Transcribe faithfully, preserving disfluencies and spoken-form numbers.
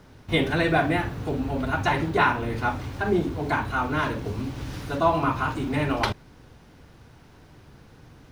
เห็นอะไรแบบเนี้ยผมผมประทับใจทุกอย่างเลยครับถ้ามีโอกาสคราวหน้าเดี๋ยวผมจะต้องมาพักอีกแน่นอน